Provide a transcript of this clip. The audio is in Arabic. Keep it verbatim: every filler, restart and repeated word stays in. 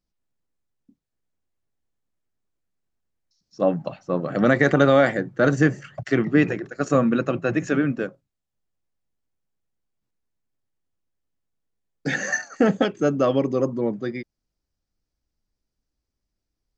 صبح صبح، يبقى انا كده تلاتة واحد تلاتة صفر. يخرب بيتك انت قسما بالله. طب انت هتكسب امتى؟ تصدق برضه رد منطقي.